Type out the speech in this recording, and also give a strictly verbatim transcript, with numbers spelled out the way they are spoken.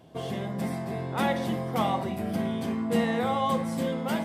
I should probably keep it all to myself.